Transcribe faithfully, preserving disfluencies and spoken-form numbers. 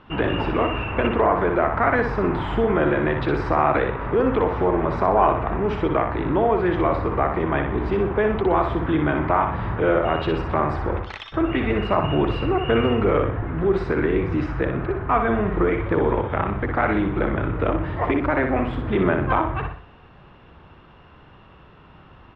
studenților pentru a vedea care sunt sumele necesare într-o formă sau alta, nu știu dacă e nouăzeci la sută, dacă e mai puțin, pentru a suplimenta uh, acest transport. În privința burselor, pe lângă bursele existente, avem un proiect european pe care îl implementăm, prin care vom suplimenta